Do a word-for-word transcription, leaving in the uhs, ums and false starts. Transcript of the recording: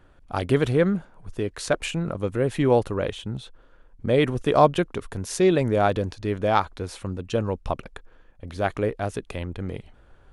I give it him, with the exception of a very few alterations, made with the object of concealing the identity of the actors from the general public, exactly as it came to me.